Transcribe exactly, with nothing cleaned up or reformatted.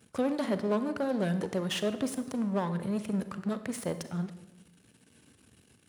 Clorinda had long ago learned that there was sure to be something wrong in anything that could not be said to Aunt